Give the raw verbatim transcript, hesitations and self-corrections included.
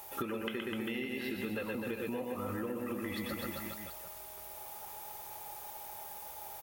que l'oncle aimé se donna complètement un long Auguste.